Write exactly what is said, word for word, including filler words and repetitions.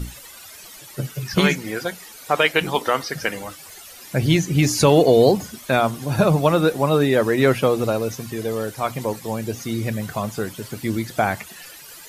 So like music? I thought he couldn't hold drumsticks anymore. He's he's so old. Um, one of the one of the uh, radio shows that I listened to, they were talking about going to see him in concert just a few weeks back,